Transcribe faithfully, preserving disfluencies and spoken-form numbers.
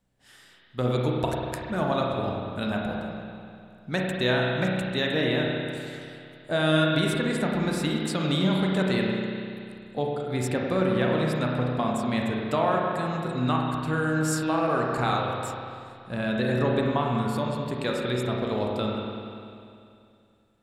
behöver gå back med att hålla på med den här podden. Mäktiga, mäktiga grejer. Uh, vi ska lyssna på musik som ni har skickat in. Och vi ska börja och lyssna på ett band som heter Darkened Nocturne Slaughter Cult. Uh, det är Robin Magnusson som tycker jag ska lyssna på låten